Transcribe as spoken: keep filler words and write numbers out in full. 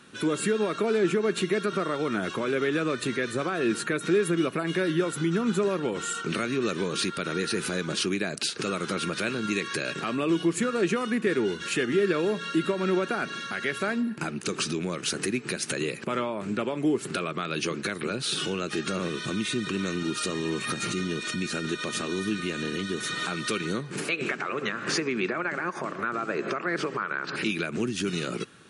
Actuació de la colla Jove Xiquets a Tarragona, colla vella dels Xiquets a Valls, Castellers de Vilafranca i els Minyons a l'Arbós. Ràdio l'Arbós i Penedès F M Subirats te la retransmetran en directe. Amb la locució de Jordi Tero, Xavier Lleó i com a novetat, aquest any... amb tocs d'humor satíric casteller. Però de bon gust. De la mà de Joan Carles. Hola, ¿qué tal? A mí siempre me han gustado los castillos. Mis antepasados vivían en ellos. Antonio. En Cataluña se vivirá una gran jornada de torres humanas. Y Glamour Junior.